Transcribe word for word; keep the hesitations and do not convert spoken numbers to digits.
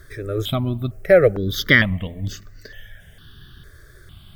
of some of the terrible scandals.